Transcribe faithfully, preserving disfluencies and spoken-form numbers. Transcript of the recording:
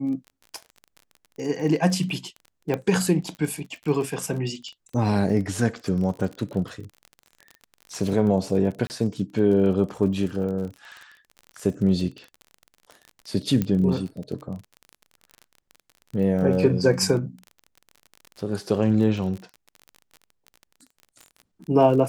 elle est atypique. Il n'y a personne qui peut, fa- qui peut refaire sa musique. Ah, exactement, t'as tout compris. C'est vraiment ça. Il n'y a personne qui peut reproduire euh, cette musique, ce type de Ouais. musique en tout cas. Mais Michael euh, Jackson. ça restera une légende. Là, là,